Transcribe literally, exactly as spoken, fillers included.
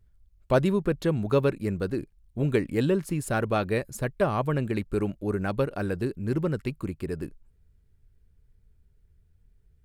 பதிவுபெற்ற முகவர் என்பது உங்கள் எல்எல்சி சார்பாக சட்ட ஆவணங்களைப் பெறும் ஒரு நபர் அல்லது நிறுவனத்தைக் குறிக்கிறது.